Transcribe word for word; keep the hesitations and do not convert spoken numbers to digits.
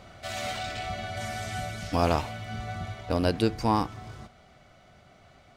Voilà. Là, on a deux points.